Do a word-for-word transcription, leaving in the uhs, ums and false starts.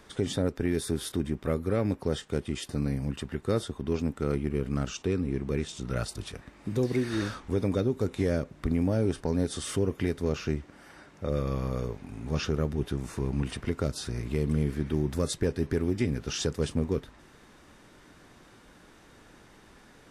Конечно, рад приветствовать в студии программы «Классика отечественной мультипликации» художника Юрия Ренарштейна. Юрий Борисович, здравствуйте. Добрый день. В этом году, как я понимаю, исполняется сорок лет вашей, э, вашей работы в мультипликации. Я имею в виду двадцать пятый первый день, это шестьдесят восьмой год.